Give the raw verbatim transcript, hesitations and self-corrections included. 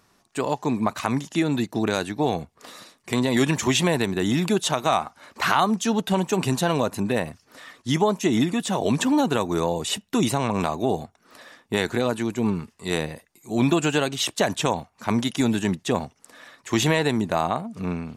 조금 막 감기 기운도 있고 그래가지고 굉장히 요즘 조심해야 됩니다. 일교차가 다음 주부터는 좀 괜찮은 것 같은데 이번 주에 일교차가 엄청나더라고요. 십 도 이상 막 나고. 예, 그래가지고 좀, 예, 온도 조절하기 쉽지 않죠. 감기 기운도 좀 있죠. 조심해야 됩니다. 음.